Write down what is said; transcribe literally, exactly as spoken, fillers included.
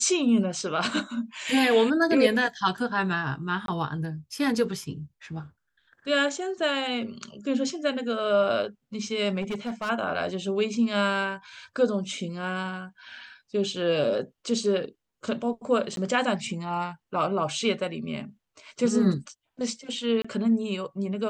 幸运了是吧？对，我们那个因为年代塔克还蛮蛮好玩的，现在就不行，是吧？对啊，现在嗯我跟你说，现在那个那些媒体太发达了，就是微信啊，各种群啊，就是就是可包括什么家长群啊，老老师也在里面，就是嗯，那就是可能你有你那个